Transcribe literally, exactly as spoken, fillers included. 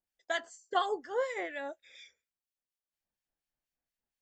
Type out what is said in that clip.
That's so good.